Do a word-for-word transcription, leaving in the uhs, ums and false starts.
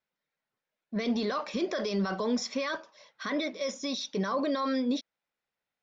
Wenn die Lok hinter den Waggons fährt, handelt es sich genau genommen nicht